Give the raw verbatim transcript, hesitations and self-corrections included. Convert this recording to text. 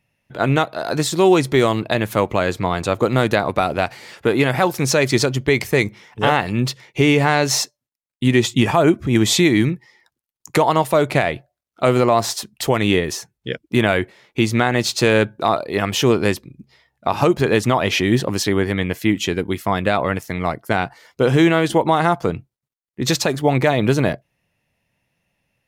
And not, uh, this will always be on N F L players' minds. I've got no doubt about that. But, you know, health and safety is such a big thing. Yep. And he has, you just, you hope, you assume, gotten off okay over the last twenty years. Yeah. You know, he's managed to, uh, I'm sure that there's, I hope that there's not issues, obviously, with him in the future that we find out or anything like that. But who knows what might happen? It just takes one game, doesn't it?